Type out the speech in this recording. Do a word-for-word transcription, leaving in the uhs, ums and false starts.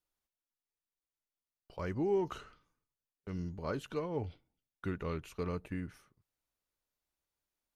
Freiburg im Breisgau gilt als relativ